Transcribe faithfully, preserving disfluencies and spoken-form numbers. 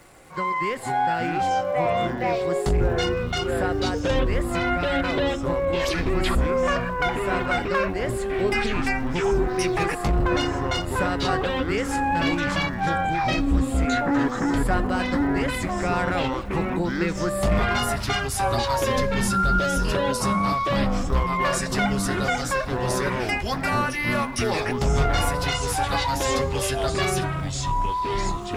Sabadão desse daí, vou comer você. Sabadão desse cara, vou comer você. Sabadão desse outro, vou comer você. Sabadão desse daí, vou comer você. Sabadão desse cara, vou comer você. Sente você não, sente você também, sente você não, vai. Sente você não, sente você não. Putaria, porra. Sente você não, sente você também, sente você.